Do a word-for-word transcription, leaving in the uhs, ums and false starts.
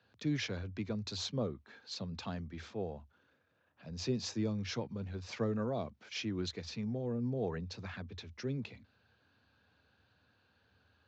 Dusha had begun to smoke some time before, and since the young shopman had thrown her up, she was getting more and more into the habit of drinking.